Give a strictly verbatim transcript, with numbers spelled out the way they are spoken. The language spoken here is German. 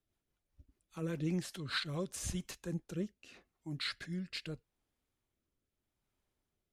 Allerdings durchschaut Sid den Trick und spült statt